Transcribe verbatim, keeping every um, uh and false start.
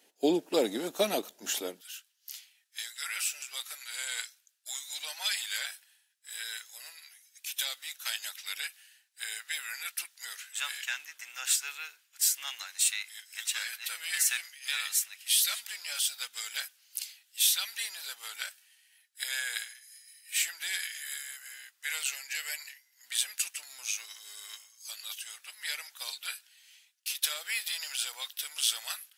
oluklar gibi kan akıtmışlardır. E, görüyorsunuz bakın e, uygulama ile e, onun kitabi kaynakları e, birbirini tutmuyor. Hocam e, kendi dindaşları açısından da aynı şey geçerli. E, tabii bizim, e, arasındaki İslam dünyası da böyle. İslam dini de böyle. E, şimdi e, biraz önce ben bizim tutumumuzu e, anlatıyordum. Yarım kaldı. Kitabi dinimize baktığımız zaman